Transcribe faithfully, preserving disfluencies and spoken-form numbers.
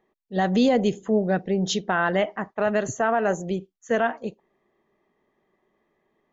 La via di fuga principale attraversava la Svizzera e